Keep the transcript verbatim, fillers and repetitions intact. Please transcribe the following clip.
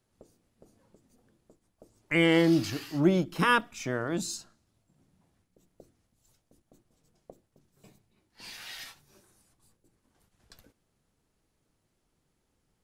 and recaptures